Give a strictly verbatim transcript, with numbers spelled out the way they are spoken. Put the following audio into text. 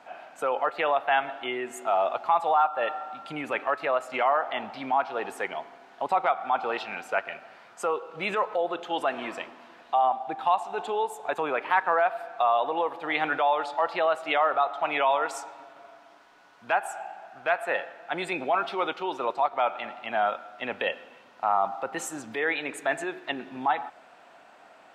So R T L F M is uh, a console app that you can use like R T L S D R and demodulate a signal. I'll talk about modulation in a second. So these are all the tools I'm using. Um, the cost of the tools, I told you like HackRF, uh, a little over three hundred dollars, R T L S D R about twenty dollars. That's, that's it. I'm using one or two other tools that I'll talk about in, in, a, in a bit. Uh, but this is very inexpensive and my